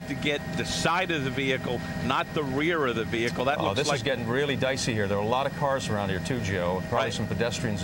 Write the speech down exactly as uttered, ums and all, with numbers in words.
To get the side of the vehicle, not the rear of the vehicle. That oh, looks this like is getting really dicey here. There are a lot of cars around here too, Joe. Probably right. some pedestrians